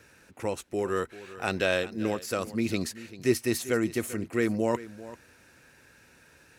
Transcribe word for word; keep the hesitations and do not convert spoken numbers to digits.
cross-border and uh, north-south meetings, this this very different Graham Walker